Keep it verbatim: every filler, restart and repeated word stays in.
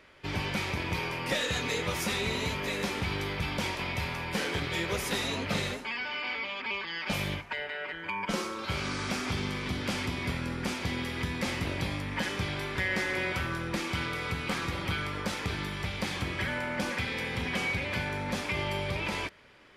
Quieren vivir sin ti, quieren vivir sin ti.